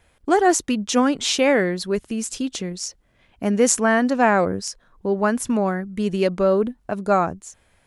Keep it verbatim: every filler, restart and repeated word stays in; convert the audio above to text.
Let us be joint sharers with these teachers, and this land of ours will once more be the abode of gods.